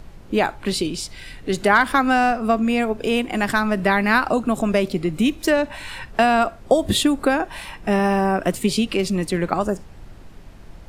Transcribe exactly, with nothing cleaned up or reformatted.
Ja, precies. Dus daar gaan we wat meer op in. En dan gaan we daarna ook nog een beetje de diepte uh, opzoeken. Uh, het fysiek is natuurlijk altijd